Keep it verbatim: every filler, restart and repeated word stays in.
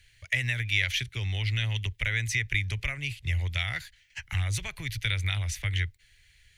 energie a všetkého možného do prevencie pri dopravných nehodách. A zopakuj to teraz nahlas fakt, že